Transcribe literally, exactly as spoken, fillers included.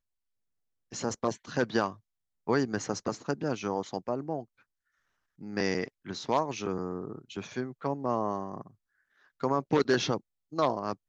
Et ça se passe très bien. Oui, mais ça se passe très bien. Je ressens pas le manque. Mais le soir, je, je fume comme un, comme un pot d'échappement. Non, un